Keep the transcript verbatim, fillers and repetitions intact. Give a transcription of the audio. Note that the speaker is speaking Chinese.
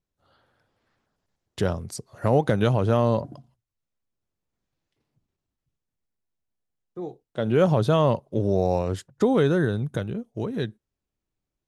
这样子。然后我感觉好像，就感觉好像我周围的人，感觉我也